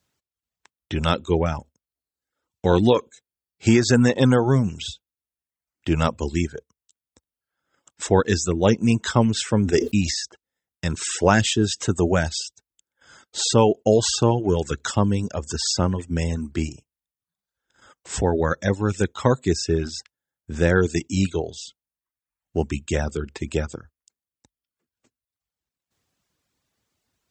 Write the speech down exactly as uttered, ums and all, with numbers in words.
Do not go out. Or look, he is in the inner rooms. Do not believe it. For as the lightning comes from the east and flashes to the west, so also will the coming of the Son of Man be. For wherever the carcass is, there the eagles will be gathered together.